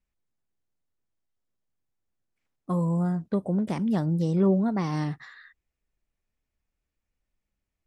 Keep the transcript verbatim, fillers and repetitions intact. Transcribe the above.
Ừ, tôi cũng cảm nhận vậy luôn á bà.